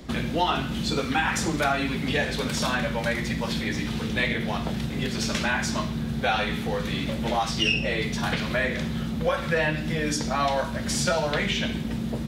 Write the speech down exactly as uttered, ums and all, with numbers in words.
and one, so the maximum value we can get is when the sine of omega t plus v is equal to negative one. It gives us a maximum value for the velocity of a times omega. What then is our acceleration?